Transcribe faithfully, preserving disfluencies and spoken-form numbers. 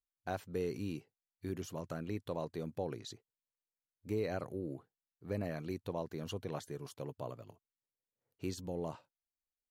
F B I, Yhdysvaltain liittovaltion poliisi, G R U, Venäjän liittovaltion sotilastiedustelupalvelu, Hizbollah,